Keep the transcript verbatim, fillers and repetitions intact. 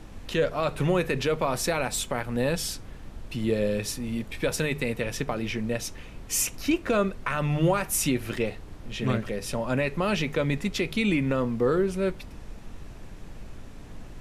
que ah, tout le monde était déjà passé à la Super N E S, puis euh, plus personne n'était intéressé par les jeux N E S. Ce qui est comme à moitié vrai, j'ai ouais. l'impression. Honnêtement, j'ai comme été checker les numbers, là, puis